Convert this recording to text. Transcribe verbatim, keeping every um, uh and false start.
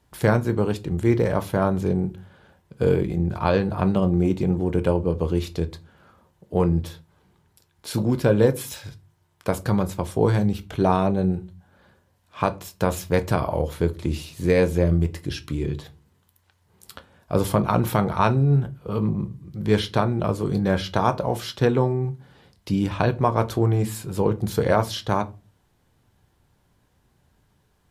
Fernsehbericht im W D R-Fernsehen, äh, in allen anderen Medien wurde darüber berichtet. Und zu guter Letzt, das kann man zwar vorher nicht planen, hat das Wetter auch wirklich sehr, sehr mitgespielt. Also von Anfang an, ähm, wir standen also in der Startaufstellung. Die Halbmarathonis sollten zuerst starten